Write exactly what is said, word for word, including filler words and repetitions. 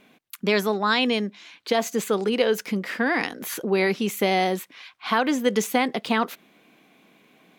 There's a line in Justice Alito's concurrence where he says, how does the dissent account for